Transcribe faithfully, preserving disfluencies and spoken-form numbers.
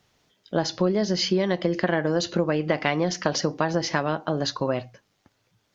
Les polles eixien aquell carreró desproveït de canyes que al seu pas deixava al descobert.